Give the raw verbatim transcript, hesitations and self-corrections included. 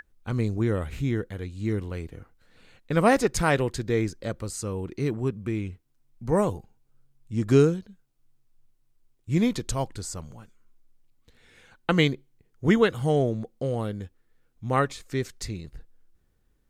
I mean, we are here at a year later. And if I had to title today's episode, it would be, Bro, you good? You need to talk to someone. I mean, we went home on March fifteenth.